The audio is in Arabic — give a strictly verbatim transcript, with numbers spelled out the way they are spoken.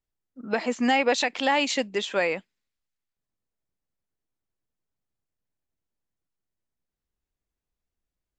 بحيث انها يبقى شكلها يشد شوية.